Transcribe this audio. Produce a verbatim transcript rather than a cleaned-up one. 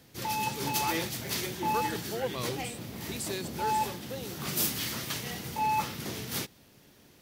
First and foremost, he says there's some things